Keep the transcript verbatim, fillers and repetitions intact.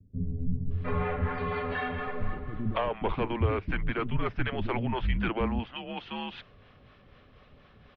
Han bajado las temperaturas, tenemos algunos intervalos nubosos.